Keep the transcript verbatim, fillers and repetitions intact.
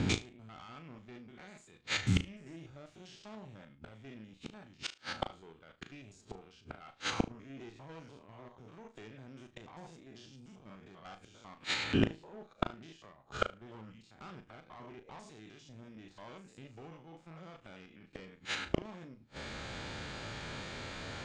treten wir an und bin begeistert. Wie Sie verstehen, da bin ich Mensch. Also der prähistorische da. Und wie ich heute Rock'n'Roll bin, dann mit den außerirdischen Wundern bereitet haben. Ich auch an die Schock. Wo mich an, aber die außerirdischen Handys wollen, ich wurde wohl von Hörplaneten kennen.